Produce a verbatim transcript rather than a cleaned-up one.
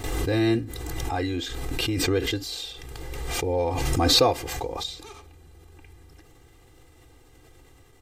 Then I use Keith Richards for myself, of course.